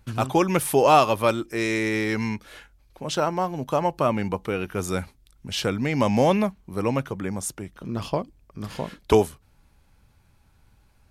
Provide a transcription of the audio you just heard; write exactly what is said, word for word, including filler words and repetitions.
הכל מפואר, אבל כמו שאמרנו כמה פעמים בפרק הזה, משלמים המון ולא מקבלים מספיק. נכון, נכון. טוב.